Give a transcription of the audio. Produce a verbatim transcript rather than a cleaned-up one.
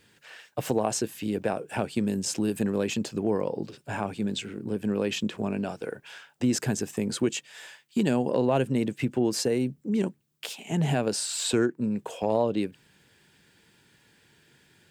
a philosophy about how humans live in relation to the world, how humans live in relation to one another, these kinds of things, which, you know, a lot of Native people will say, you know, can have a certain quality of